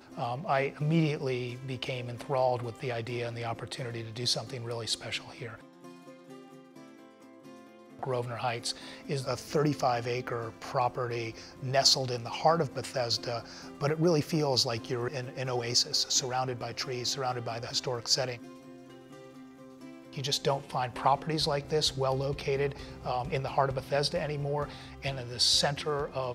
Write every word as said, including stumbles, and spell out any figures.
Um, I immediately became enthralled with the idea and the opportunity to do something really special here. Grosvenor Heights is a thirty-five acre property nestled in the heart of Bethesda, but it really feels like you're in an oasis, surrounded by trees, surrounded by the historic setting. You just don't find properties like this well located um, in the heart of Bethesda anymore, and in the center of